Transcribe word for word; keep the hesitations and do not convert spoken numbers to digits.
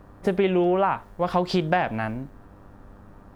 จะไปรู้ล่ะว่าเขาคิดแบบนั้น